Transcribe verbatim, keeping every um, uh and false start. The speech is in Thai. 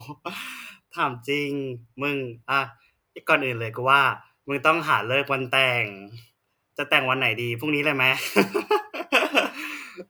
ถามจริง มึง อะ ก่อนอื่นเลยกูว่า มึงต้องหาฤกษ์วันแต่ง จะแต่งวันไหนดี พรุ่งนี้เลยไหม?